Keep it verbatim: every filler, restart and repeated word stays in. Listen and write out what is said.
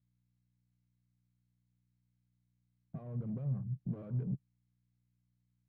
اه جنبها. بعد